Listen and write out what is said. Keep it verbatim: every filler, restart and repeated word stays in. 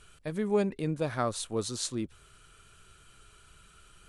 Everyone in the house was asleep.